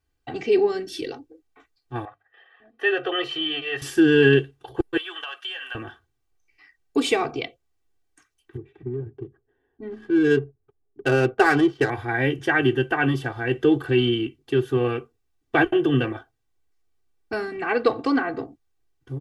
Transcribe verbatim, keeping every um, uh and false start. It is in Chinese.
你可以问问题了。哦，这个东西是会用到电的吗？不需要电。不需要电。嗯，是呃，大人小孩家里的大人小孩都可以，就说搬动的嘛。嗯，拿得动，都拿得动。